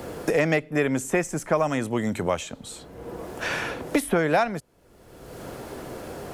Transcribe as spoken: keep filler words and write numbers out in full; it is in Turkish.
Emeklilerimiz sessiz kalamayız bugünkü başlığımız. Bir söyler misiniz?